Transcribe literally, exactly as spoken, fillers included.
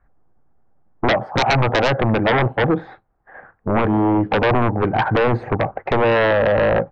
لا بصراحة أنا تابعت من الأول خالص، والتدرج بالأحداث، وبعد كده